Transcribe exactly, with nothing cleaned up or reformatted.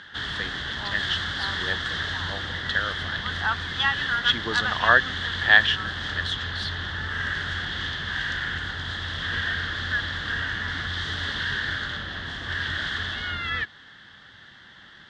fatal intentions who had from the moment terrified him. She was an ardent, passionate mistress.